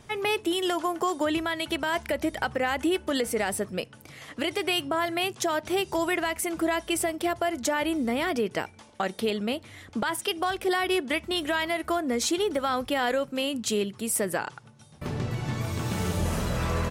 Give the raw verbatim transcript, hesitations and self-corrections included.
में तीन लोगों को गोली मारने के बाद कथित अपराधी पुलिस हिरासत में। वृद्ध देखभाल में चौथे कोविड वैक्सीन खुराक की संख्या पर जारी नया डेटा। और खेल में बास्केटबॉल खिलाड़ी ब्रिटनी ग्राइनर को नशीली दवाओं के आरोप में जेल की सजा।